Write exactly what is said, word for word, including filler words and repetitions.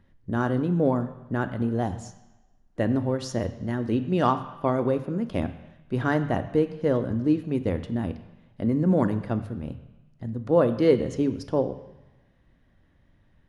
Not any more, not any less. Then the horse said, "Now lead me off, far away from the camp, behind that big hill, and leave me there tonight, and in the morning come for me." And the boy did as he was told.